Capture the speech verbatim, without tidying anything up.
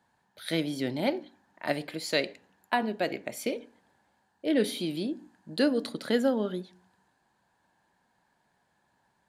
prévisionnel avec le seuil à ne pas dépasser et le suivi de votre trésorerie.